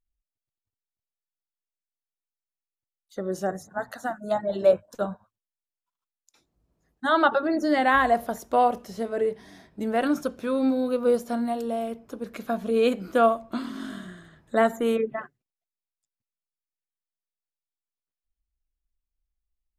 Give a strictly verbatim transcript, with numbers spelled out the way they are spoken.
Cioè, puoi stare solo a casa mia nel letto. No, ma proprio in generale a fa sport, cioè vorrei... d'inverno sto più mu che voglio stare nel letto perché fa freddo la sera.